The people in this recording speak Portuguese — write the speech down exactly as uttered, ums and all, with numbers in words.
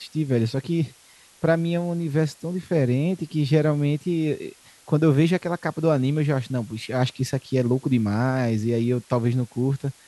assisti, velho. Só que pra mim é um universo tão diferente que geralmente quando eu vejo aquela capa do anime eu já acho, não, puxa, acho que isso aqui é louco demais e aí eu talvez não curta.